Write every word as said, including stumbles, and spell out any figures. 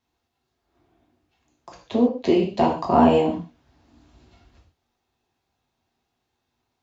кто ты такая